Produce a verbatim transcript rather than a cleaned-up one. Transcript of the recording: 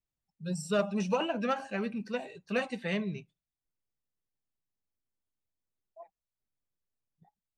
بالظبط، مش بقول لك دماغك خيبتني، طلعت طلعت فاهمني.